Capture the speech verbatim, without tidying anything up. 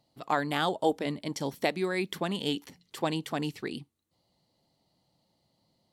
are now open until February twenty-eighth, twenty twenty-three.